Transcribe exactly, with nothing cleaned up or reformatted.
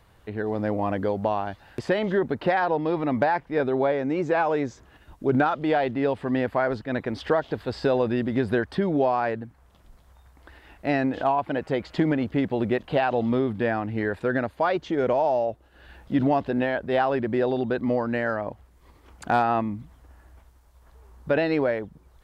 here when they want to go by. The same group of cattle, moving them back the other way, and these alleys would not be ideal for me if I was going to construct a facility because they're too wide, and often it takes too many people to get cattle moved down here. If they're going to fight you at all, you'd want the, the alley to be a little bit more narrow. Um, but anyway,